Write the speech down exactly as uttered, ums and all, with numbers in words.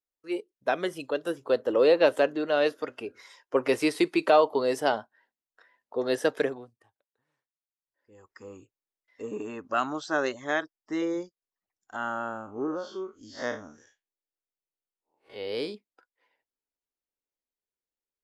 Sí, dame el cincuenta cincuenta, lo voy a gastar de una vez porque porque sí estoy picado con esa con esa pregunta. Okey, okey. Eh, vamos a dejarte, ah, Okey.